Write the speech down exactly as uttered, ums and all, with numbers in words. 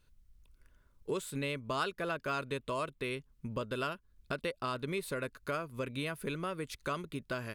ਉਸ ਨੇ ਬਾਲ ਕਲਾਕਾਰ ਦੇ ਤੌਰ 'ਤੇ 'ਬਦਲਾ' ਅਤੇ 'ਆਦਮੀ ਸੜਕ ਕਾ' ਵਰਗੀਆਂ ਫਿਲਮਾਂ ਵਿੱਚ ਕੰਮ ਕੀਤਾ ਹੈ।